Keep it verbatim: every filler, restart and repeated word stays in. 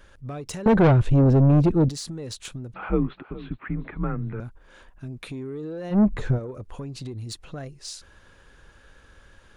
By telegraph he was immediately dismissed from the post of Supreme Commander and Kirilenko appointed in his place.